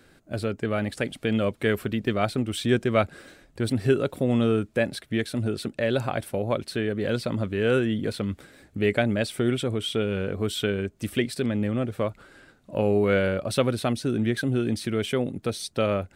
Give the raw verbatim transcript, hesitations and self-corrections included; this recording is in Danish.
Altså, det var en ekstremt spændende opgave, fordi det var, som du siger, det var, det var sådan en hæderkronet dansk virksomhed, som alle har et forhold til, og vi alle sammen har været i, og som vækker en masse følelser hos, øh, hos øh, de fleste, man nævner det for. Og, øh, og så var det samtidig en virksomhed, en situation, der, der,